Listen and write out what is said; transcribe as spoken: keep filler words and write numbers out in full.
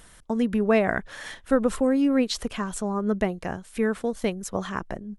Only beware, for before you reach the castle on the Banka, fearful things will happen.